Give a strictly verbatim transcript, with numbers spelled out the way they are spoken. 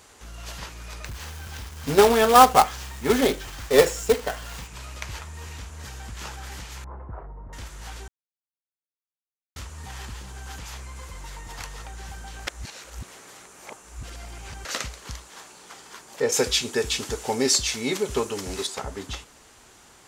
Não é lavar, viu, gente? É secar. Essa tinta é tinta comestível, todo mundo sabe disso.